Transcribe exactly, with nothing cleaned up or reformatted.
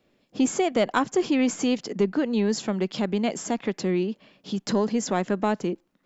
He said that after he received the good news from the Cabinet Secretary, he told his wife about it.